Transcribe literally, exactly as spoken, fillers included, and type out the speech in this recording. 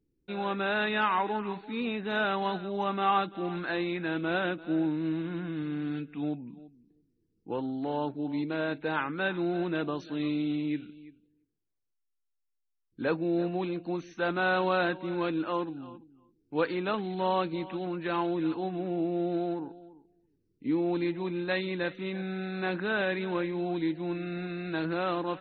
وما يعرج فيها وهو معكم أينما كنتم والله بما تعملون بصير له ملك السماوات والأرض وإلى الله ترجع الأمور يولج الليل في النهار ويولج النهار